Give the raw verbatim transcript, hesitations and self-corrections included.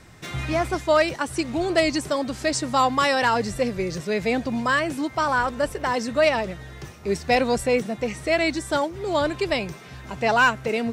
E essa foi a segunda edição do Festival Maioral de Cervejas, o evento mais lupalado da cidade de Goiânia. Eu espero vocês na terceira edição no ano que vem. Até lá, teremos